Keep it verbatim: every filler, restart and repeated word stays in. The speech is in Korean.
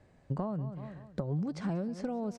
건 너무 자연스러워서